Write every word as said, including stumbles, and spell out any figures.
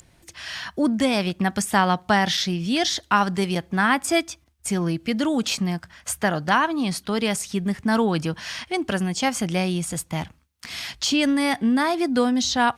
У дев'ять написала перший вірш, а в дев'ятнадцять – цілий підручник «Стародавня історія східних народів». Він призначався для її сестер. Чи не найвідоміша